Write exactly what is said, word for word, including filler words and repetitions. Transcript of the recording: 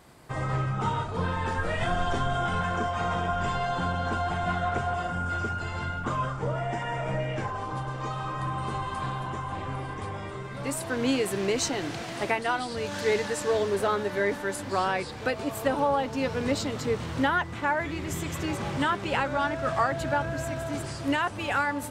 This for me is a mission. Like, I not only created this role and was on the very first ride, but it's the whole idea of a mission to not parody the sixties, not be ironic or arch about the sixties, not be arm's